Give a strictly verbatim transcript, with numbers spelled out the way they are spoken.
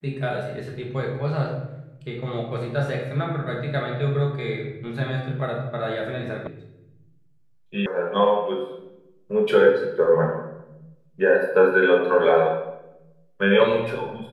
Sí, claro, sí, ese tipo de cosas, que como cositas extra, ¿no? Pero prácticamente yo creo que un semestre para, para ya finalizar con ellos. Y no, pues mucho éxito, hermano. Ya estás del otro lado. Me dio Sí, mucho gusto